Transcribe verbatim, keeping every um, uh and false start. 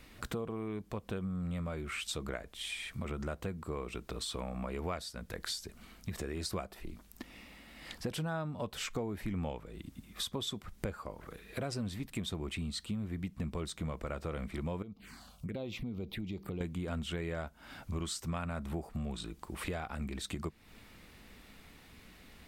który potem nie ma już co grać. Może dlatego, że to są moje własne teksty i wtedy jest łatwiej. Zaczynałem od szkoły filmowej w sposób pechowy. Razem z Witkiem Sobocińskim, wybitnym polskim operatorem filmowym, graliśmy w etiudzie kolegi Andrzeja Brustmana dwóch muzyków. Ja angielskiego